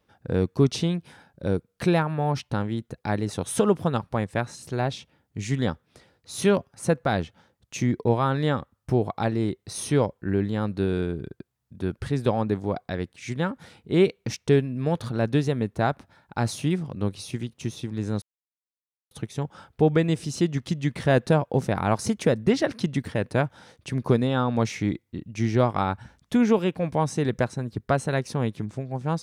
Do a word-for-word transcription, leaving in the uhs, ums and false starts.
euh, coaching, euh, clairement, je t'invite à aller sur solopreneur point f r slash Julien. Sur cette page, tu auras un lien pour aller sur le lien de, de prise de rendez-vous avec Julien et je te montre la deuxième étape à suivre. Donc, il suffit que tu suives les instructions pour bénéficier du kit du créateur offert. Alors, si tu as déjà le kit du créateur, tu me connais, hein, moi, je suis du genre à toujours récompenser les personnes qui passent à l'action et qui me font confiance.